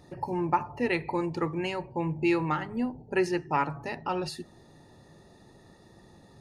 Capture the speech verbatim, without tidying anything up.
Per combattere contro Gneo Pompeo Magno prese parte alla successiva